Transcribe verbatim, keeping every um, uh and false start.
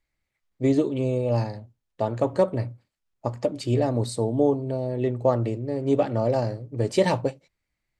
Ví dụ như là toán cao cấp này, hoặc thậm chí là một số môn ờ, liên quan đến ờ, như bạn nói là về triết học ấy,